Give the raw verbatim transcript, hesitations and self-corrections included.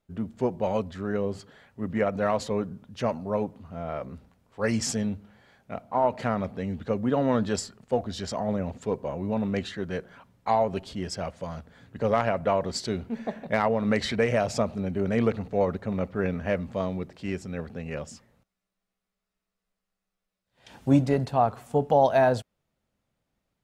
do football drills. We'd be out there also jump rope, um, racing, uh, all kind of things, because we don't want to just focus just only on football. We want to make sure that all the kids have fun, because I have daughters too, and I want to make sure they have something to do, and they're looking forward to coming up here and having fun with the kids and everything else. We did talk football as